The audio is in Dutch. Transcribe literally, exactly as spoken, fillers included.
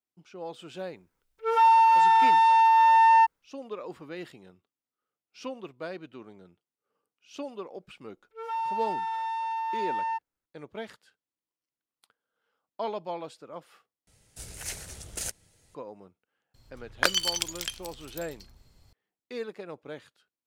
zoals we zijn. Als een kind. Zonder overwegingen. Zonder bijbedoelingen. Zonder opsmuk. Gewoon, eerlijk en oprecht. Alle ballast eraf komen. En met hem wandelen zoals we zijn. Eerlijk en oprecht.